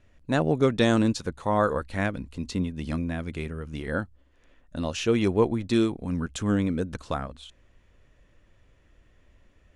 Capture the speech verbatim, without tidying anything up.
Now we'll go down into the car or cabin, continued the young navigator of the air, and I'll show you what we do when we're touring amid the clouds.